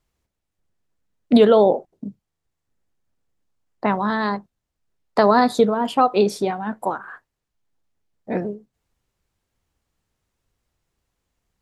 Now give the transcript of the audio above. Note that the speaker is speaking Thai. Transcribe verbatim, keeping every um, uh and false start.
ยุโรปแต่ว่าแต่ว่าคิดว่าชอบเอเชียมากกว่าเออ